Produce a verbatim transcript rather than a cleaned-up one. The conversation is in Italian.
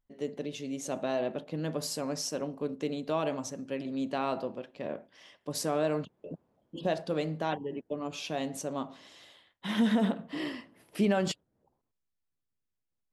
detentrici di sapere, perché noi possiamo essere un contenitore, ma sempre limitato, perché possiamo avere un un certo ventaglio di conoscenze, ma fino a un certo